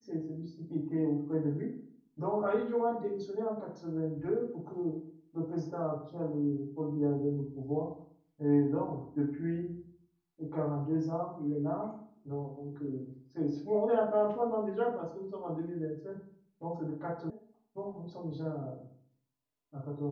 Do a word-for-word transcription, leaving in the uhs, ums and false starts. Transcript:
c'est celui-ci qui était auprès de lui. Donc, Ahidjo a démissionné en quatre-vingt-deux pour que le président actuel, euh, Paul Biya, vienne au pouvoir. Et donc, depuis quarante-deux ans, il est là. Donc, euh, c'est, c'est- bon, on est à quarante-trois ans déjà parce que nous sommes en deux mille vingt-cinq. Donc, c'est de quatre-vingts. Bon, nous sommes déjà à, à